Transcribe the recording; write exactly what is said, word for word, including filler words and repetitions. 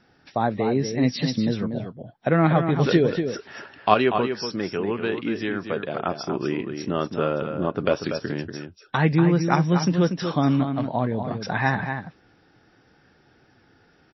five days, days and it's just, and it's miserable. just miserable. I don't know I don't how know people how do it. it. Audiobooks, Audiobooks make it a little bit easier, easier but, but absolutely, absolutely it's not, uh, not the best, not the best experience. experience. I do, I listen, I've listened, I've listened to a ton, ton of audiobooks. I have. I have.